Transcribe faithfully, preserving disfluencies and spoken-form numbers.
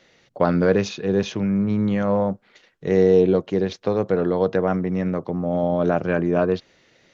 Cuando eres, eres un niño, eh, lo quieres todo, pero luego te van viniendo como las realidades